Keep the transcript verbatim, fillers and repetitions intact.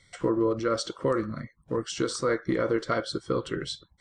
Discord will adjust accordingly. Works just like the other types of filters.